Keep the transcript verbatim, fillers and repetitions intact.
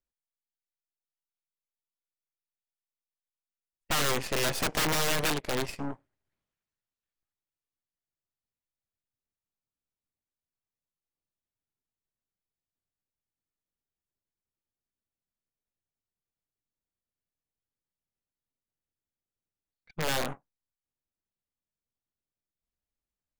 Sí, sí, ese tema es delicadísimo. Claro.